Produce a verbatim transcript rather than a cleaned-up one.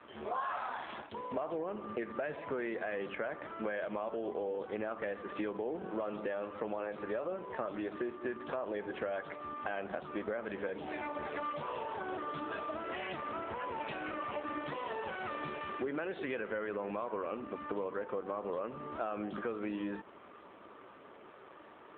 Marble run is basically a track where a marble, or in our case a steel ball, runs down from one end to the other, can't be assisted, can't leave the track, and has to be gravity fed. We managed to get a very long marble run, the world record marble run, um, because we used